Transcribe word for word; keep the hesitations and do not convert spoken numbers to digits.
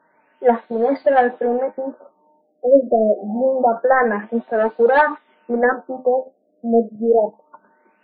La finestra del primer pis és de llinda plana, sense decorar i l'ampit és motllurat.